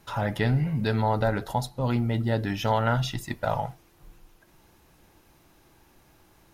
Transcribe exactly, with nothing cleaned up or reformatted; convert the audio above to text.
Hagen demanda le transport immédiat de Jeanlin chez ses parents.